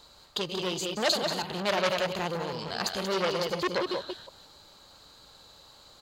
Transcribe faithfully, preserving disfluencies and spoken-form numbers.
Que diréis, no es la primera vez que ha entrado un asteroide de este tipo.